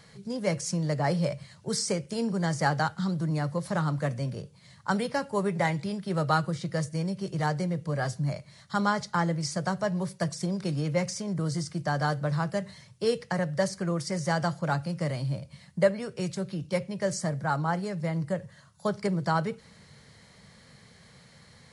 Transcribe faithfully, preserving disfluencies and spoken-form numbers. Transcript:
जितनी वैक्सीन लगाई है उससे तीन गुना ज्यादा हम दुनिया को फराहम कर देंगे। अमेरिका कोविड नाइन्टीन की वबा को शिकस्त देने के इरादे में पुरअज़्म है। हम आज आलमी सतह पर मुफ्त तकसीम के लिए वैक्सीन डोजेस की तादाद बढ़ाकर एक अरब दस करोड़ से ज्यादा खुराकें कर रहे हैं। डब्ल्यू एच ओ की टेक्निकल सरबराह मारिया वैनकर खुद के मुताबिक